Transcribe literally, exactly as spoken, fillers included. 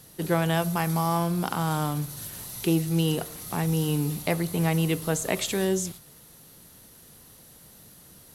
Growing up, my mom um, gave me, I mean, everything I needed plus extras.